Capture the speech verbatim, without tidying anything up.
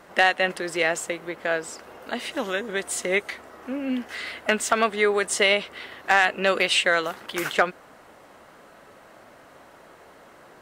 that enthusiastic because I feel a little bit sick. Mm. And some of you would say, uh, no, it's Sherlock, you jump